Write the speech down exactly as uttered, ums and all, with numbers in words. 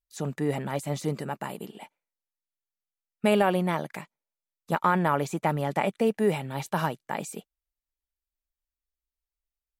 sun pyyhennaisen syntymäpäiville. Meillä oli nälkä, ja Anna oli sitä mieltä, ettei pyyhennaista haittaisi.